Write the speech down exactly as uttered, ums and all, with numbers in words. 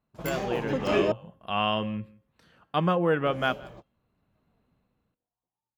That later though. Um, I'm not worried about map